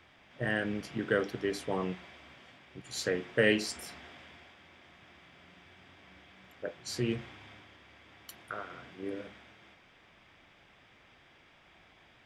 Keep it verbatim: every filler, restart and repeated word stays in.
and you go to this one and you say paste. Let me see. Ah, here.